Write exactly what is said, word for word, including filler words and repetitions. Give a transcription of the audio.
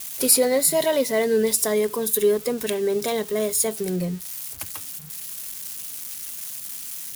Las competiciones se realizaron en un estadio construido temporalmente en la playa de Scheveningen.